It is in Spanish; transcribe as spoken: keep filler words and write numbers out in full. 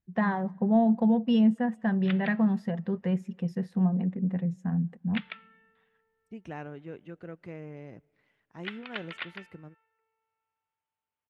dado? ¿Cómo, cómo piensas también dar a conocer tu tesis? Que eso es sumamente interesante, ¿no? Sí, claro, yo, yo creo que ahí una de las cosas que más